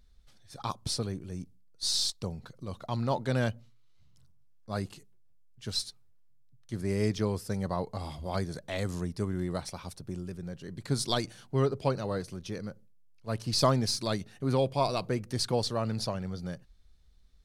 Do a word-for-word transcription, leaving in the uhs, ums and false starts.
It's absolutely stunk. Look, I'm not going to, like, just give the age-old thing about, oh, why does every W W E wrestler have to be living their dream? Because, like, we're at the point now where it's legitimate. Like, he signed this, like, it was all part of that big discourse around him signing, wasn't it?